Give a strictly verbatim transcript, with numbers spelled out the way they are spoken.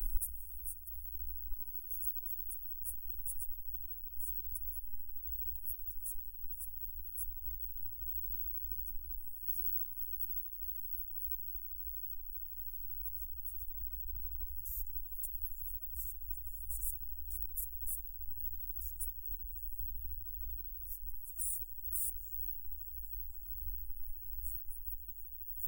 What some of the options be? Well, I know she's commissioned designers like Narciso Rodriguez, Cocoon, definitely Jason Wu, who designed her last inaugural gown, Tory Burch. You know, I think there's a real handful of indie, real new names that she wants to champion. And is she going to become even, I mean, she's already known as a stylish person and a style icon, but she's got a new look going right now. She does. It's a svelte, sleek, modern, hip look. And the bangs. Let's yeah, not forget the bangs.